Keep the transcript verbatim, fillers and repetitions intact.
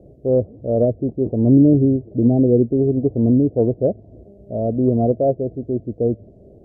तो राशि के संबंध में ही, डिमांड वेरिफिकेशन के संबंध में फोकस है। अभी हमारे पास ऐसी कोई शिकायत